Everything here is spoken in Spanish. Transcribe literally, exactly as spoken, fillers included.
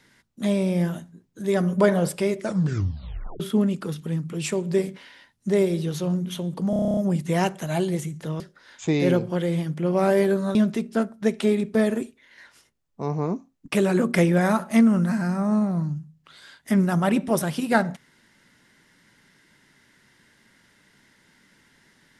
Eh, digamos, bueno, es que también los únicos, por ejemplo, el show de, de ellos son, son como muy teatrales y todo. Pero, Sí, por ejemplo, va a haber uno- un TikTok de Katy Perry ajá. que la loca iba en una, en una mariposa gigante.